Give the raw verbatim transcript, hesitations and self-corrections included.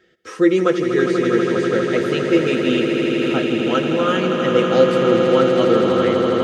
Pretty much a Jersey original script. I think they maybe cut one line and they altered one other line.